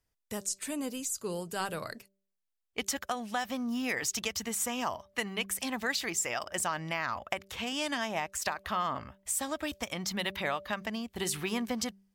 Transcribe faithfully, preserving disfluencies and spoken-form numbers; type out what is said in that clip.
That's trinity school dot org. It took eleven years to get to this sale. The Knix Anniversary Sale is on now at K N I X dot com. Celebrate the intimate apparel company that has reinvented